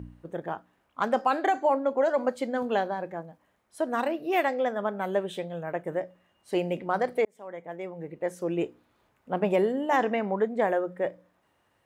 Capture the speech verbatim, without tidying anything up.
கொடுத்துருக்கா. அந்த பண்ணுற பொண்ணு கூட ரொம்ப சின்னவங்களாக தான் இருக்காங்க. ஸோ நிறைய இடங்களில் இந்த மாதிரி நல்ல விஷயங்கள் நடக்குது. ஸோ இன்றைக்கி மதர் தெரேசாவுடைய கதையை உங்ககிட்ட சொல்லி நம்ம எல்லாருமே முடிஞ்ச அளவுக்கு